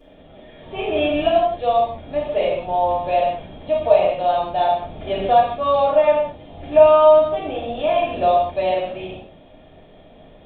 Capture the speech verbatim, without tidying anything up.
Sin hilo yo me sé mover, yo puedo andar y él a correr. Lo tenía y lo perdí.